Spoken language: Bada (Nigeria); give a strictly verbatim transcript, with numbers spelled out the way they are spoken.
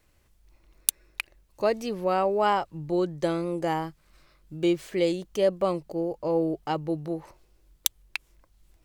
Côte d'Ivoire waa bondanga be flɛi kɛ banko ɔwɔ abobo.